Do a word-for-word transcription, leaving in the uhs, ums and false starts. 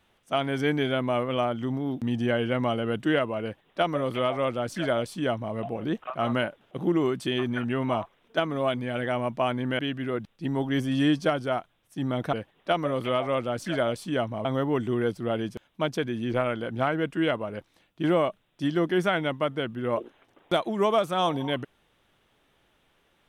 စာနယ်ဇင်းတွေထဲမှာဟလာလူမှုမီဒီယာတွေထဲမှာလည်းပဲတွေ့ရပါတယ်တပ်မတော်ဆိုတာတော့ဒါရှိတာရှိရမှာပဲပေါ့လေဒါပေမဲ့အခုလိုအခြေအနေမျိုးမှာတပ်မတော်ကနေရာတကာမှာပါနေမဲ့ပြီးတော့ဒီမိုကရေစီရေးကြကြစီမံခန့်တပ်မတော်ဆိုတာတော့ဒါရှိတာရှိရမှာငွေဖို့လိုတယ်ဆိုတာတွေမှတ်ချက်တွေရေးထားတယ်လည်းအများကြီးပဲတွေ့ရပါတယ်ဒီတော့ဒီလိုကိစ္စတွေနဲ့ပတ်သက်ပြီးတော့ဥရောပစံအောင်အနေနဲ့